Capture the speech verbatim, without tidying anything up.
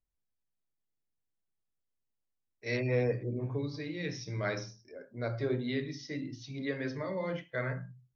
É, eu nunca usei esse, mas na teoria ele seria, seguiria a mesma lógica, né?